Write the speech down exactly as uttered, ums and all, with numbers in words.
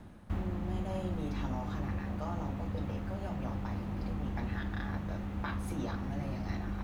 อืมไม่ได้มีทะเลาะขนาดนั้นก็เราก็เป็นเด็กก็ยอมๆไปไม่ได้มีปัญหาแบบปากเสียงอะไรอย่างงั้นน่ะค่ะ